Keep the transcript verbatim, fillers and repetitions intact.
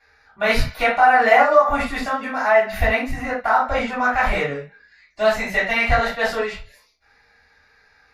mas que é paralelo à constituição de uma, a diferentes etapas de uma carreira. Então, assim, você tem aquelas pessoas